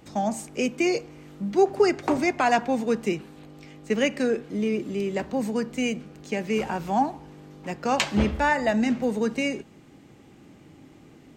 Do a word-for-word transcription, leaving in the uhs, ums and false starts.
France étaient beaucoup éprouvés par la pauvreté. C'est vrai que les, les, la pauvreté qu'il y avait avant, d'accord, n'est pas la même pauvreté